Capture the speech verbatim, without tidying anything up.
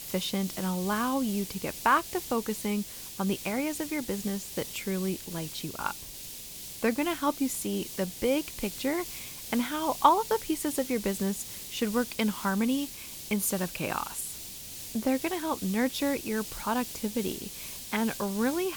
efficient and allow you to get back to focusing on the areas of your business that truly light you up. They're going to help you see the big picture and how all of the pieces of your business should work in harmony instead of chaos. They're going to help nurture your productivity and really